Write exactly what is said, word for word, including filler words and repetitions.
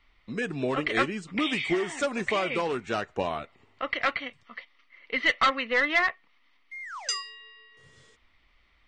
Mid-morning okay, eighties okay. movie quiz seventy-five dollars okay. jackpot. Okay, okay, okay. Is it, are we there yet?